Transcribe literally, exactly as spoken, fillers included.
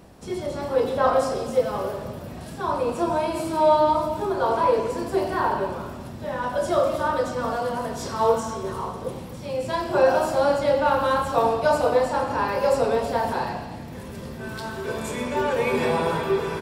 谢谢山鬼一到二十一届老人。照你这么一说，他们老大也不是最大的嘛。对啊，而且我听说他们前老大对他们超级好的。请山鬼二十二届爸妈从右手边上台，右手边下台。